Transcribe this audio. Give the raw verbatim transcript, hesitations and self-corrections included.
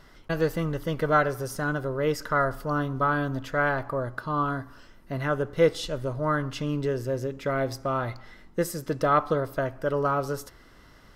Another thing to think about is the sound of a race car flying by on the track, or a car, and how the pitch of the horn changes as it drives by. This is the Doppler effect that allows us to